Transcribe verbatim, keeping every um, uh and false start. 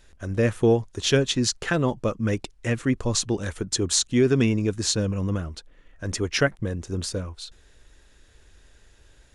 and therefore the churches cannot but make every possible effort to obscure the meaning of the Sermon on the Mount and to attract men to themselves.